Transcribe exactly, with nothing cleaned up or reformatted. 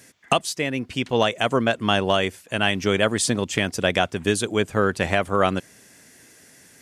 upstanding people I ever met in my life, and I enjoyed every single chance that I got to visit with her, to have her on the